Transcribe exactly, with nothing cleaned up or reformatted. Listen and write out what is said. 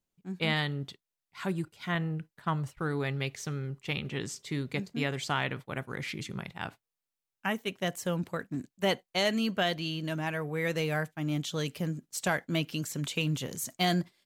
mm-hmm. and how you can come through and make some changes to get mm-hmm. to the other side of whatever issues you might have. I think that's so important that anybody, no matter where they are financially, can start making some changes. And